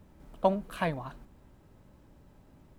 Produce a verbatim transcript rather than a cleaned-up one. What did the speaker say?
ต้องใครวะ